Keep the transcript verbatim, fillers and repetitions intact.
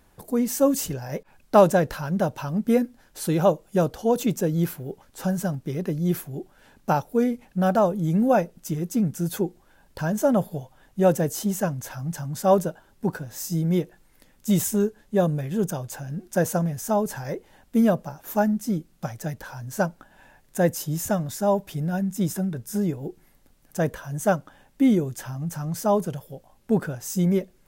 灰收起来，倒在坛的旁边，随后要脱去这衣服，穿上别的衣服，把灰拿到营外洁净之处。坛上的火要在漆上常常烧着，不可熄灭。祭司要每日早晨在上面烧柴，并要把燔祭摆在坛上，在其上烧平安祭牲的脂油。在坛上必有常常烧着的火，不可熄灭。